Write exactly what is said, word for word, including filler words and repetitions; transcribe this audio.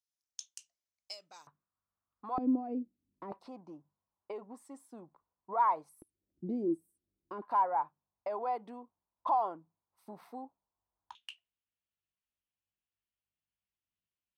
eba, moi moi, akidi, egusi soup, rice, beans, akara, ewedu, corn, fufu.